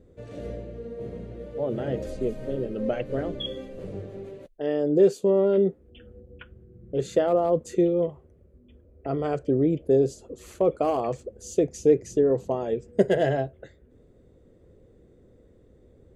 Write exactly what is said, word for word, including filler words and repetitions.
Oh, nice. See a plane in the background. And this one, a shout out to, I'm gonna have to read this, fuck off, six six zero five.